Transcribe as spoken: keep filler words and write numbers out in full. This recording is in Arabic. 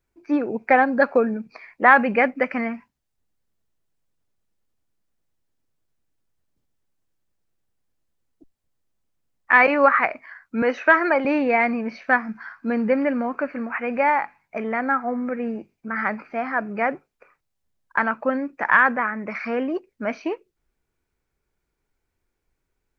والكلام ده كله. لا بجد ده كان. ايوه ح... مش فاهمه ليه، يعني مش فاهمه. من ضمن المواقف المحرجه اللي انا عمري ما هنساها بجد، انا كنت قاعده عند خالي ماشي.